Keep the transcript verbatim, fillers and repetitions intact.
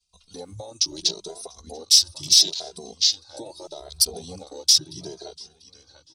联邦主义者对法国持敌视态度，共和党人则对英国持敌对态度。